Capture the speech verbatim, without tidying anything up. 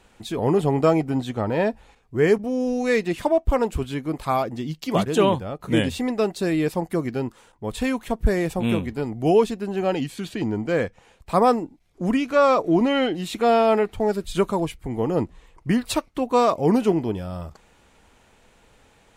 어느 정당이든지 간에 외부에 이제 협업하는 조직은 다 이제 있기 마련입니다. 있죠. 그게 네. 이제 시민단체의 성격이든 뭐 체육협회의 성격이든 음. 무엇이든지 간에 있을 수 있는데 다만 우리가 오늘 이 시간을 통해서 지적하고 싶은 거는 밀착도가 어느 정도냐.